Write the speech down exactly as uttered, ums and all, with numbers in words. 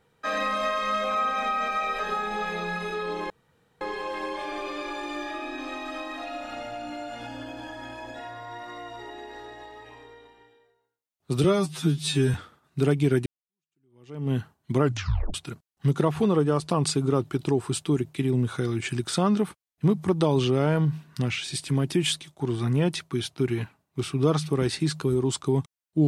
Здравствуйте, дорогие радиослушатели, уважаемые братья и сестры. У микрофона радиостанции «Град Петров» историк Кирилл Михайлович Александров. И мы продолжаем наш систематический курс занятий по истории государства российского и русского